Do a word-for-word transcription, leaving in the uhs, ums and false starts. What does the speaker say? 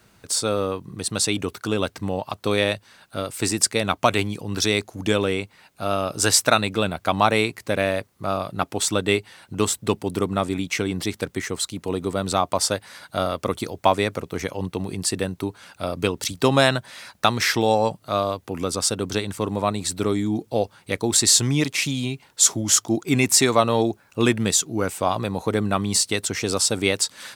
My jsme se jí dotkli letmo a to je fyzické napadení Ondřeje Kůdely ze strany Glena Kamary, které naposledy dost dopodrobna vylíčil Jindřich Trpišovský po ligovém zápase proti Opavě, protože on tomu incidentu byl přítomen. Tam šlo podle zase dobře informovaných zdrojů o jakousi smírčí schůzku iniciovanou lidmi z UEFA, mimochodem na místě, což je zase věc,